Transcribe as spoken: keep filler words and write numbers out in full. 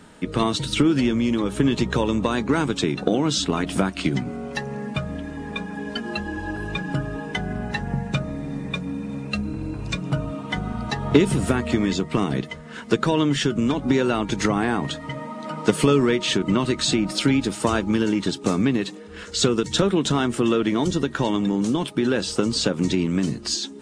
passed through the immunoaffinity column by gravity or a slight vacuum. If a vacuum is applied, the column should not be allowed to dry out. The flow rate should not exceed three to five milliliters per minute, so the total time for loading onto the column will not be less than seventeen minutes.